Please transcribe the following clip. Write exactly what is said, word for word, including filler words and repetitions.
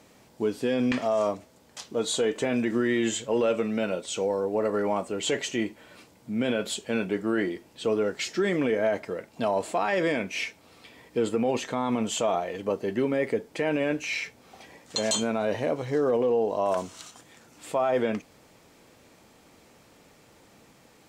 within, uh, let's say, ten degrees, eleven minutes, or whatever you want. They're sixty minutes in a degree, so they're extremely accurate. Now, a five inch is the most common size, but they do make a ten inch, and then I have here a little um, five inch.